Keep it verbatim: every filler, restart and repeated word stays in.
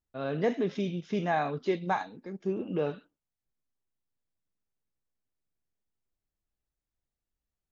Ờ, nhất với phim phim nào trên mạng các thứ cũng được.